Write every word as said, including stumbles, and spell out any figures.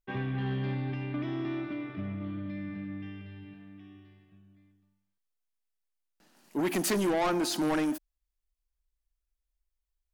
We continue on this morning